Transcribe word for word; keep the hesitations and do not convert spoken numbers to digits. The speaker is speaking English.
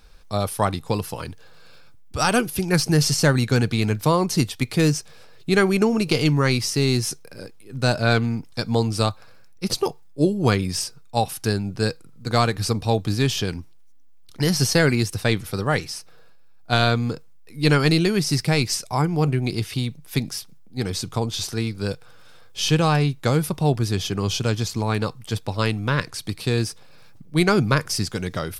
uh, Friday qualifying. But I don't think that's necessarily going to be an advantage because, you know, we normally get in races uh, that um, at Monza, it's not always often that the guy that gets on pole position necessarily is the favourite for the race. Um, you know, and in Lewis's case, I'm wondering if he thinks, you know, subconsciously that should I go for pole position or should I just line up just behind Max? Because we know Max is going to go